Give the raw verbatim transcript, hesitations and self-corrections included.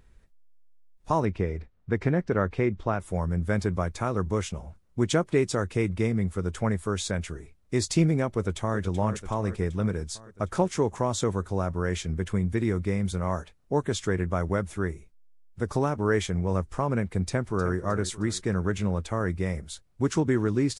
Polycade, the connected arcade platform invented by Tyler Bushnell, which updates arcade gaming for the twenty-first century, is teaming up with Atari to launch Polycade Limiteds, a cultural crossover collaboration between video games and art, orchestrated by Web three. The collaboration will have prominent contemporary artists reskin original Atari games, which will be released